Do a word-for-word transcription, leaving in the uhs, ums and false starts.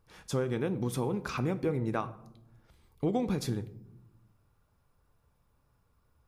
저에게는 무서운 감염병입니다. 오공팔칠 님.